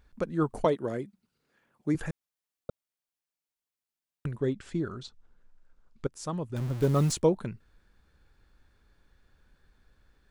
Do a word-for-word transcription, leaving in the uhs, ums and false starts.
But you're quite right. We've had great fears, but some of them have been unspoken.